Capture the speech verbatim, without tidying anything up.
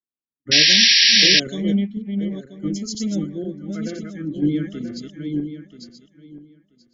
Dragon, a community consisting of both adult and junior teams.